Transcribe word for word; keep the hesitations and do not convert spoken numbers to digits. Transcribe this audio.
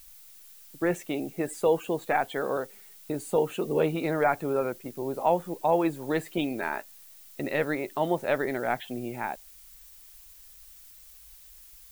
risking his social stature or his social, the way he interacted with other people. He was also always risking that in every, almost every interaction he had.